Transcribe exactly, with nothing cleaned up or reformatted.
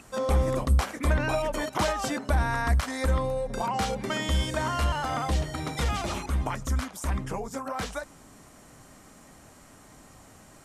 Me love it when she back it up on me now. Yeah. Bite your lips and close your eyes.